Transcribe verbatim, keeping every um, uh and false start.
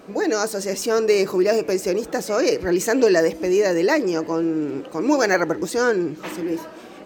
Bueno, Asociación de Jubilados y Pensionistas hoy realizando la despedida del año con, con muy buena repercusión, José Luis.